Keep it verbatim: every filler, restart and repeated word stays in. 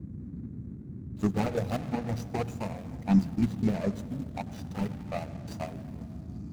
Sogar der Hamburger Sportverein kann sich nicht mehr als unabstreitbar zeigen.